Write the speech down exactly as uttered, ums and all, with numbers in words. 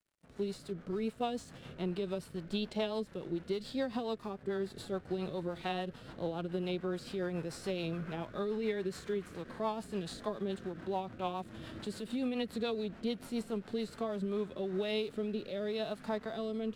Please to brief us and give us the details, but we did hear helicopters circling overhead, a lot of the neighbors hearing the same. Now earlier the streets of La Crosse and Escarpment were blocked off. Just a few minutes ago we did see some police cars move away from the area of Kuyker Elementary.